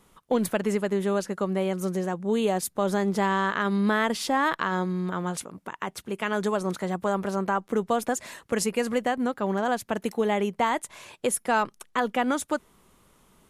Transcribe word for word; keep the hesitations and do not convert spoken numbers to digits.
Uns participatius joves que, com dèiem, doncs, des d'avui es posen ja en marxa amb, amb els, explicant als joves doncs, que ja poden presentar propostes, però sí que és veritat, no?, que una de les particularitats és que el que no es pot